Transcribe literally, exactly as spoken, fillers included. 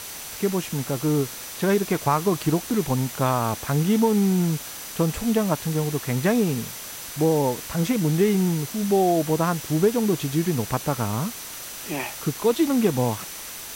어떻게 보십니까? 그 제가 이렇게 과거 기록들을 보니까 반기문 전 총장 같은 경우도 굉장히 뭐 당시에 문재인 후보보다 한 두 배 정도 지지율이 높았다가 예. 그 꺼지는 게 뭐